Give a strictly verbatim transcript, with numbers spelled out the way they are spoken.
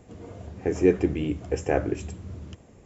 has yet to be established.